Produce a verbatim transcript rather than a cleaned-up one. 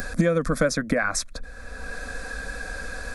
The other professor gasped.